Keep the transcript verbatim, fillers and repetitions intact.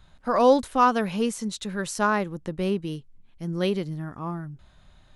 Her old father hastened to her side with the baby and laid it in her arms.